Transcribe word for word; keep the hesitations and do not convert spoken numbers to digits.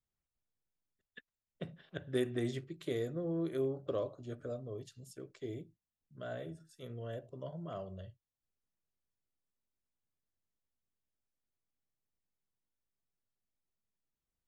De- desde pequeno eu troco o dia pela noite, não sei o quê. Mas, assim, não é tão normal, né?